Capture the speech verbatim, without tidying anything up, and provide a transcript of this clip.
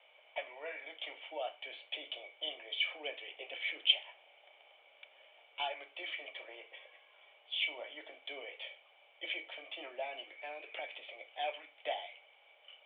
I'm really looking forward to speaking English fluently in the future. I'm definitely sure you can do it if you continue learning and practicing every day.